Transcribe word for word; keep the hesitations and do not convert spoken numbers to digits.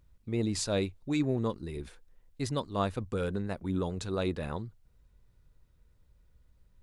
Merely say, "We will not live." Is not life a burden that we long to lay down?